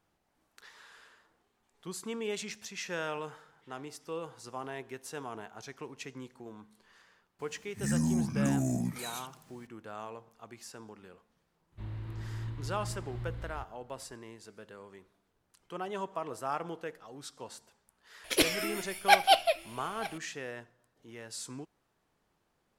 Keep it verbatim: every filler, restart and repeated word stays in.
Tu s nimi Ježíš přišel na místo zvané Getsemane a řekl učedníkům, počkejte zatím zde, já půjdu dál, abych se modlil. Vzal sebou Petra a oba syny Zebedeovi. To na něho padl zármutek a úzkost. Tehdy jim řekl, má duše je smutná